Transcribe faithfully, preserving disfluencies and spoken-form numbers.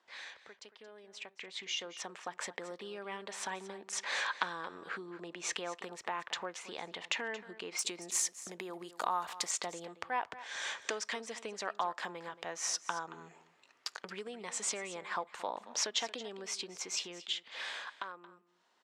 particularly instructors who showed some flexibility around assignments, um, who maybe scaled things back towards the end of term, who gave students maybe a week off to study and prep. Those kinds of things are all coming up as um, really necessary and helpful. So checking in with students is huge. Um,